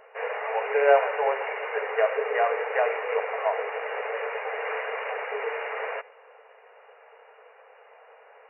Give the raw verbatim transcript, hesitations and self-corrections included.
我们就认为说其实是比较是比较比较严重的哦。